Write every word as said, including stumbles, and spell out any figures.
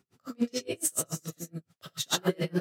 Komitees, also das sind praktisch alle Länder